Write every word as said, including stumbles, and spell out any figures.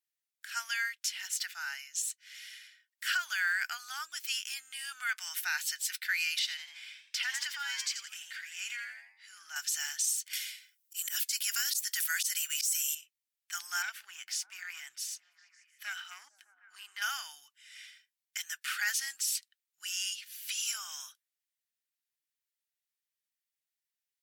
Color testifies. Color, along with the innumerable facets of creation, testifies to a creator who loves us, enough to give us the diversity we see, the love we experience, the hope we know, and the presence we feel.